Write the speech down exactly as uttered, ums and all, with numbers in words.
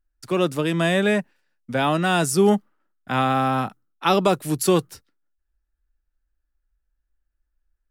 אז כל הדברים האלה, והעונה הזו, ארבע קבוצות